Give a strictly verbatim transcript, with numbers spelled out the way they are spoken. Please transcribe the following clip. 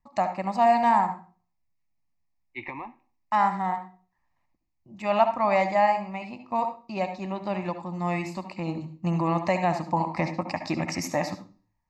puta, que no sabe nada. ¿Jícama? Ajá. Yo la probé allá en México y aquí los dorilocos no he visto que ninguno tenga. Supongo que es porque aquí no existe eso.